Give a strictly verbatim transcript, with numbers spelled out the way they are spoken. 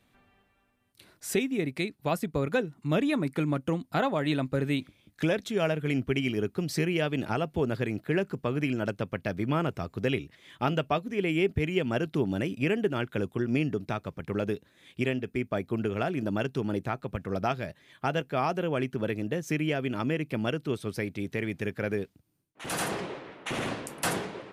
செய்தி அறிக்கை வாசிப்பவர்கள் மரிய மைக்கேல் மற்றும் அறவாழி லம்பருதி. கிளர்ச்சியாளர்களின் பிடியில் இருக்கும் சிரியாவின் அலப்போ நகரின் கிழக்கு பகுதியில் நடத்தப்பட்ட விமான தாக்குதலில் அந்த பகுதியிலேயே பெரிய மருத்துவமனை இரண்டு நாட்களுக்குள் மீண்டும் தாக்கப்பட்டுள்ளது. இரண்டு பீப்பாய் குண்டுகளால் இந்த மருத்துவமனை தாக்கப்பட்டுள்ளதாக அதற்கு ஆதரவு அளித்து வருகின்ற சிரியாவின் அமெரிக்க மருத்துவ சொசைட்டி தெரிவித்திருக்கிறது.